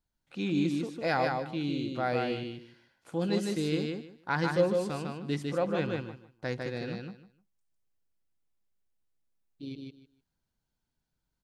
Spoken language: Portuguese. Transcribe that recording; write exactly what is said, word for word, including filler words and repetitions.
que isso é algo que vai fornecer a resolução desse problema. Tá entendendo? E